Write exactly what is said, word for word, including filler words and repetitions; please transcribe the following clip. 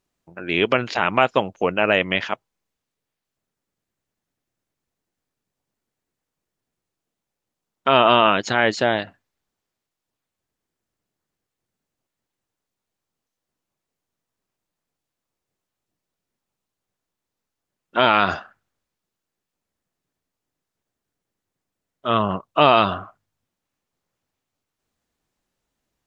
หรือมันสามารถส่งผลอะไรไหมครับอ่าอ่าใช่ใช่อ่าอ่าอ่า